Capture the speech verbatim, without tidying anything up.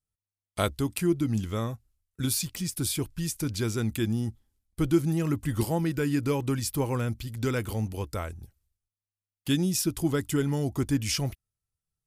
À Tokyo deux mille vingt, le cycliste sur piste Jason Kenny peut devenir le plus grand médaillé d'or de l'histoire olympique de la Grande-Bretagne. Kenny se trouve actuellement aux côtés du champion